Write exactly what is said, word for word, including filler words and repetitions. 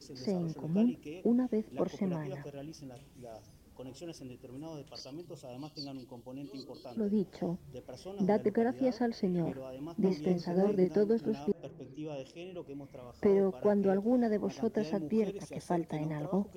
se en común una vez por semana. Conexiones en determinados departamentos además tengan un componente importante. Lo dicho, dad gracias al Señor, dispensador de todos los bienes. Pero cuando alguna de vosotras advierta que falta en algo,